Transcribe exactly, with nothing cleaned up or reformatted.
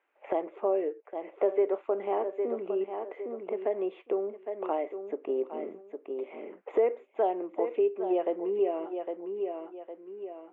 sein Volk, das er doch von Herzen liebt, der Vernichtung preiszugeben. Selbst seinem Propheten Jeremia